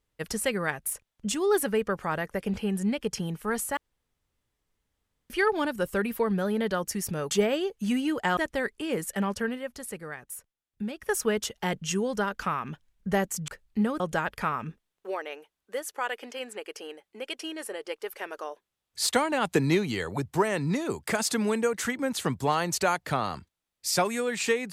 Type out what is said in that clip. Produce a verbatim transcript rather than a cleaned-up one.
to cigarettes. Juul is a vapor product that contains nicotine for a set. If you're one of the thirty-four million adults who smoke, J U U L, that there is an alternative to cigarettes. Make the switch at juul dot com. That's no dot com. Warning, this product contains nicotine. Nicotine is an addictive chemical. Start out the new year with brand new custom window treatments from blinds dot com. Cellular shades